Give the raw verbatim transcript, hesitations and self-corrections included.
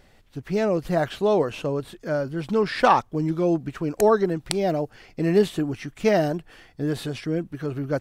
the piano attack slower, so it's uh, there's no shock when you go between organ and piano in an instant, which you can in this instrument because we've got